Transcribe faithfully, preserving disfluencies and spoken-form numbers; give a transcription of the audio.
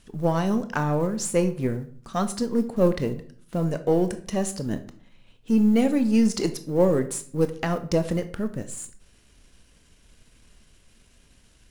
While our Savior constantly quoted from the Old Testament, he never used its words without definite purpose.